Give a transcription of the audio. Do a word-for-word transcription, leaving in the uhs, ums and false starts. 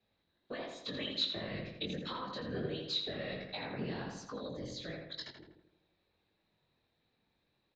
West Leechburg is a part of the Leechburg Area School District.